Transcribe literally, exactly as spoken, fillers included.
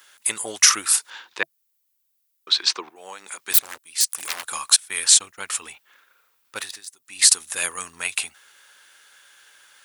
In all truth, there is the roaring abyssal beast the oligarchs fear so dreadfully, but it is the beast of their own making.